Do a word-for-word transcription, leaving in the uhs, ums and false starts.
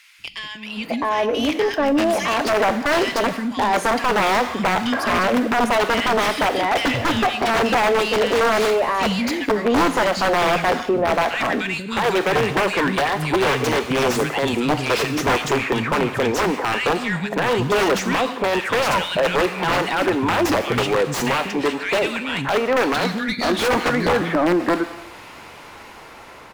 Um, you can find um, me, you can find me at my website, jennifer love dot com. I'm sorry, jennifer love dot net. And um, you can email me at the jennifer love at gmail dot com. Hi everybody, welcome back. We are interviewing attendees for the EvoStation twenty twenty-one conference, and I'm here with Mike Cantrell, a voice talent out in my neck of the woods from Washington State. How you doing, Mike? I'm doing pretty good, Sean. Good.